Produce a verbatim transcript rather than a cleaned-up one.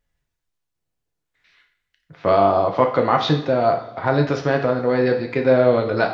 ففكر، معرفش انت هل انت سمعت عن الرواية دي قبل كده ولا لا.